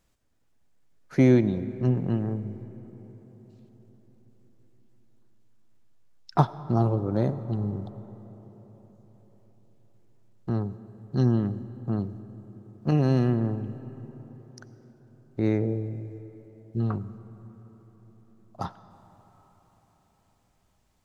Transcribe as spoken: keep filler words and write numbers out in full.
冬に。うんうんうん。あ、なるほどね。うん。うん。うん。うん。うんうんうん。ええ、うん。あ、